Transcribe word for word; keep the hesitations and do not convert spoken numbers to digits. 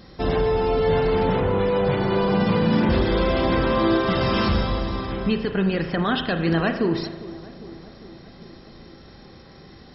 Віце-прем'єр Семашко обвинуватив